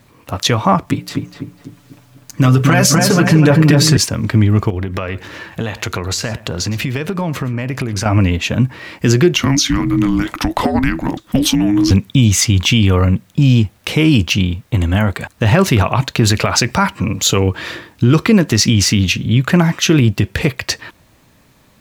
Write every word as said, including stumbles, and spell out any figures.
That's your heartbeat. Now, the presence of a conductive system can be recorded by electrical receptors, and if you've ever gone for a medical examination, there's a good chance you had an electrocardiogram, also known as an E C G or an E K G in America. The healthy heart gives a classic pattern, so looking at this E C G, you can actually depict